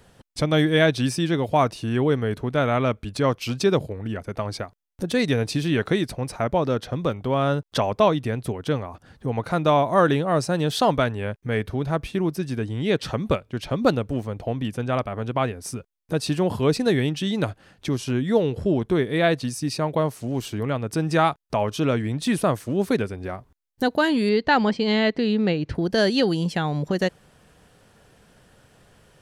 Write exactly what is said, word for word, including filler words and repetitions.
相当于 A I G C 这个话题为美图带来了比较直接的红利啊，在当下。那这一点呢，其实也可以从财报的成本端找到一点佐证啊。就我们看到二零二三年上半年，美图它披露自己的营业成本，就成本的部分同比增加了 百分之八点四。那其中核心的原因之一呢，就是用户对 A I G C 相关服务使用量的增加，导致了云计算服务费的增加。那关于大模型 A I 对于美图的业务影响，我们会在